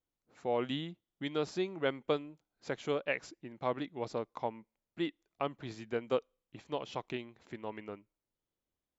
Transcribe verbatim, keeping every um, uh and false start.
For Lee, witnessing rampant sexual acts in public was a complete unprecedented, if not shocking, phenomenon.